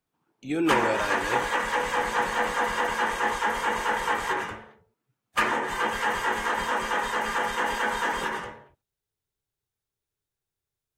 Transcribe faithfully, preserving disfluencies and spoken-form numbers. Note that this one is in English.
You know where I live.